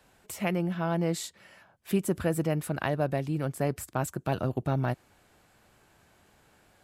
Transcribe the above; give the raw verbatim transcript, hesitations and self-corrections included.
Henning Harnisch, Vizepräsident von Alba Berlin und selbst Basketball-Europameister.